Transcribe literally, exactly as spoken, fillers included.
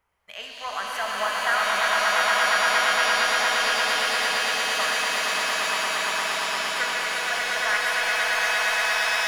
April on some one thousand.